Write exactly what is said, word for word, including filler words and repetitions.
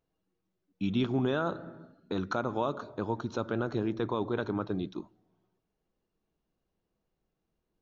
Hirigunea elkargoak egokitzapenak egiteko aukerak ematen ditu.